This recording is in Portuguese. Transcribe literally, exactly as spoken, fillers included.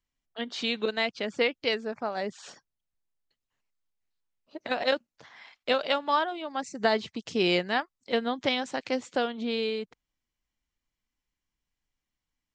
Antigo, né? Tinha certeza de falar isso. Eu, eu, eu, eu moro em uma cidade pequena, eu não tenho essa questão de